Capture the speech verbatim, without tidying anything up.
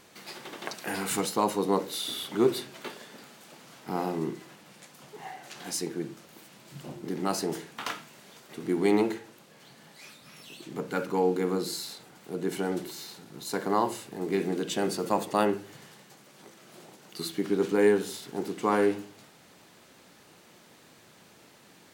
Uh, first half was not good. Um, I think we did nothing to be winning, but that goal gave us a different second half and gave me the chance at half time to speak with the players and to try